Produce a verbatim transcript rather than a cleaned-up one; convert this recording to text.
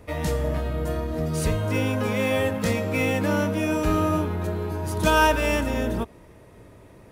Sitting here thinking of you, striving in hope.